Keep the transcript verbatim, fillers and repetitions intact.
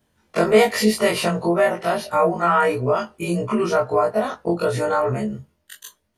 També existeixen cobertes a una aigua i inclús a quatre ocasionalment.